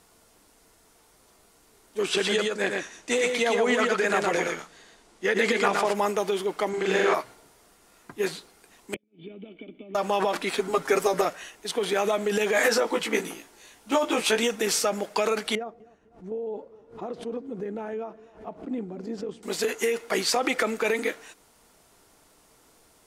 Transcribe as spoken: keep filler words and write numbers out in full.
जो शरीयत ने तय किया वही रख देना पड़ेगा। ये नहीं कि नाफरमान था तो इसको कम मिलेगा, ये ज्यादा करता था, माँ बाप की खिदमत करता था, इसको ज्यादा मिलेगा, ऐसा कुछ भी नहीं है। जो जो शरीयत ने हिस्सा मुकर्रर किया वो हर सूरत में देना आएगा। अपनी मर्जी से उसमें से एक पैसा भी कम करेंगे